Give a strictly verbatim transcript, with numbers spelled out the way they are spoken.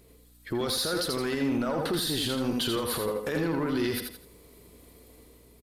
He was certainly in no position to offer any relief